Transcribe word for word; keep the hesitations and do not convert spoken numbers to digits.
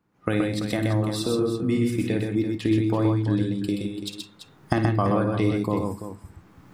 Rails can also be fitted with three-point linkage and power take-off.